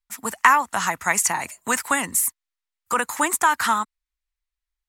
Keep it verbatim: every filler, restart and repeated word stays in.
without the high price tag with Quince. Go to quince dot com.